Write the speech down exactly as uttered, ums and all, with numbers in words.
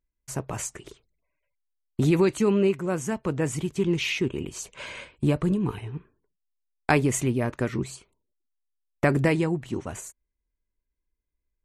с опаской. Его темные глаза подозрительно щурились. Я понимаю. А если я откажусь? Тогда я убью вас.